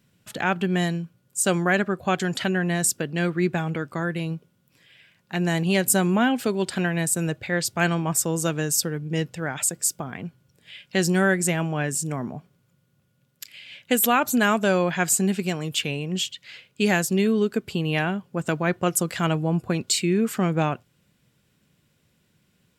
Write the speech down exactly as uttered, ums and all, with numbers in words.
abdomen, some right upper quadrant tenderness, but no rebound or guarding. And then he had some mild focal tenderness in the paraspinal muscles of his sort of mid-thoracic spine. His neuroexam was normal. His labs now, though, have significantly changed. He has new leukopenia with a white blood cell count of one point two from about